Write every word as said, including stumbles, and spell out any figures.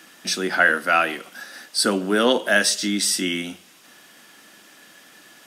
potentially higher value. So will S G C